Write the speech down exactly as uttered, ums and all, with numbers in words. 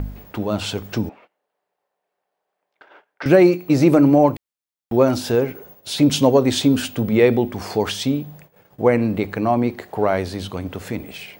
to answer to. Today is even more to answer, since nobody seems to be able to foresee when the economic crisis is going to finish.